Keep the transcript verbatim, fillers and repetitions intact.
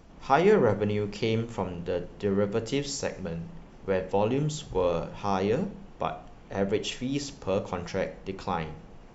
Higher revenue came from the derivatives segment where volumes were higher but average fees per contract declined